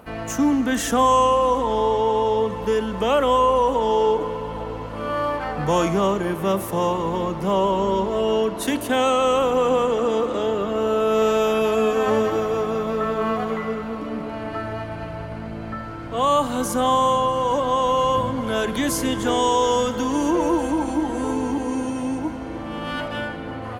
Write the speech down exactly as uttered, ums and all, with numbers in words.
چون بشاد دلبرا با یار وفادار چه کرد؟ آه از آن نرگس جادو